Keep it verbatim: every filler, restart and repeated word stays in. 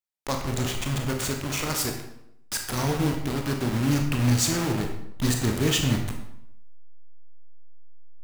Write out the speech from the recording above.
patruzeci și cinci, versetul șase. Scaunul tău de domnie Dumnezeului este veșnic.